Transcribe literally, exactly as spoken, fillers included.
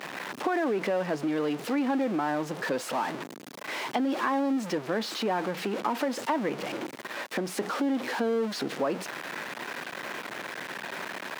Puerto Rico has nearly three hundred miles of coastline, and the island's diverse geography offers everything from secluded coves with white